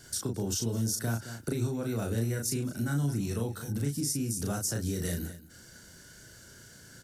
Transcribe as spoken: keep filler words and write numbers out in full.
S kopou Slovenska prihovorila veriacim na nový rok dvetisícdvadsaťjeden.